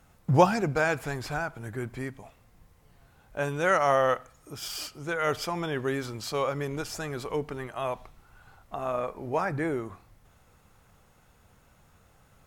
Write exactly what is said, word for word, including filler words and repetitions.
Why do bad things happen to good people? And there are there are so many reasons. So, I mean, this thing is opening up. Uh, why do